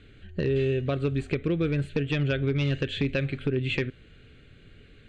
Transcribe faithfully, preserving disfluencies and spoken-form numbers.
Yy, bardzo bliskie próby, więc stwierdziłem, że jak wymienię te trzy itemki, które dzisiaj